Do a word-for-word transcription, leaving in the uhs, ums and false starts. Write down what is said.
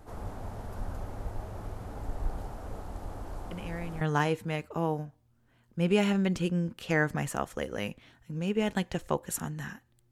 An area in your life, be like, oh, maybe I haven't been taking care of myself lately. Like maybe I'd like to focus on that.